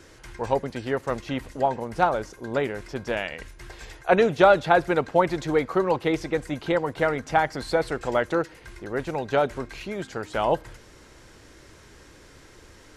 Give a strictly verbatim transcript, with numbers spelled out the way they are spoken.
We're hoping to hear from Chief Juan Gonzalez later today. A new judge has been appointed to a criminal case against the Cameron County tax assessor collector. The original judge recused herself.